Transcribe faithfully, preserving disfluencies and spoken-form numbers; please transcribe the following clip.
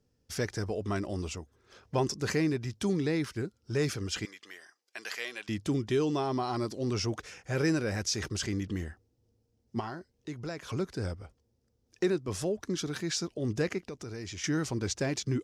effect hebben op mijn onderzoek. Want degenen die toen leefden, leven misschien niet meer. En degenen die toen deelnamen aan het onderzoek, herinneren het zich misschien niet meer. Maar ik blijk geluk te hebben. In het bevolkingsregister ontdek ik dat de rechercheur van destijds nu